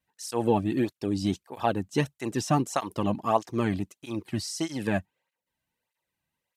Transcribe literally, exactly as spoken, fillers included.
så var vi ute och gick och hade ett jätteintressant samtal om allt möjligt, inklusive